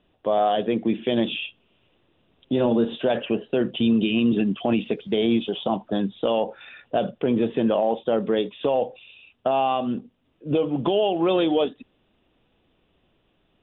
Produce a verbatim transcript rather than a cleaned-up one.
Uh, I think we finish, you know, this stretch with thirteen games in twenty-six days or something. So that brings us into All-Star break. So um, the goal really was